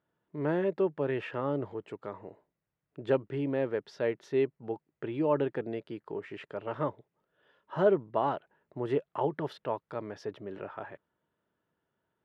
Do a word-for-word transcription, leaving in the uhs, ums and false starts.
मैं तो परेशान हो चुका हूँ। जब भी मैं वेबसाइट से बुक प्री ऑर्डर करने की कोशिश कर रहा हूँ, हर बार मुझे आउट ऑफ़ स्टॉक का मैसेज मिल रहा है।